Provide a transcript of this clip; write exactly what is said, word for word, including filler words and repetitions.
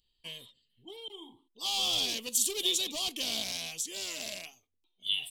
Woo! Live! It's the Stupid Tuesday podcast! Yeah! Yes!